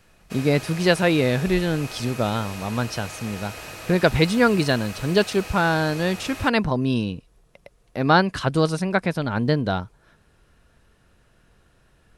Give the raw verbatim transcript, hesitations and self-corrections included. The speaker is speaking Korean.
이게 두 기자 사이에 흐르는 기류가 만만치 않습니다. 그러니까 배준영 기자는 전자출판을 출판의 범위에만 가두어서 생각해서는 안 된다.